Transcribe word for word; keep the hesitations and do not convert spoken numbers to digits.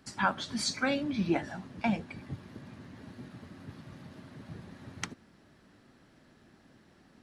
pouched the strange yellow egg.